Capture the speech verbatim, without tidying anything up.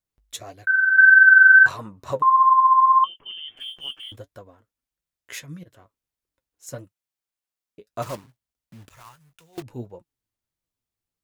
चालक, अहं भव दत्तवान्, क्षम्यताम्। सन् अहं भ्रान्तोऽभूवम्।